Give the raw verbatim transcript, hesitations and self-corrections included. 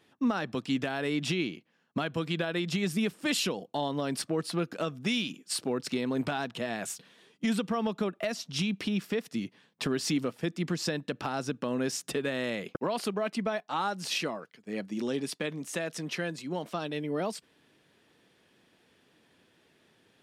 my bookie dot a g. my bookie dot a g is the official online sportsbook of the Sports Gambling Podcast. Use the promo code S G P fifty to receive a fifty percent deposit bonus today. We're also brought to you by OddsShark. They have the latest betting stats and trends you won't find anywhere else.